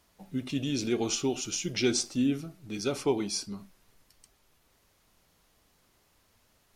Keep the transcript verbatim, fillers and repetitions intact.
utilise les ressources suggestives des aphorismes.